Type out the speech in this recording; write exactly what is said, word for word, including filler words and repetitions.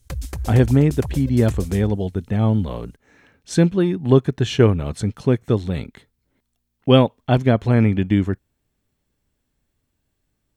I have made the P D F available to download. Simply look at the show notes and click the link. Well, I've got planning to do for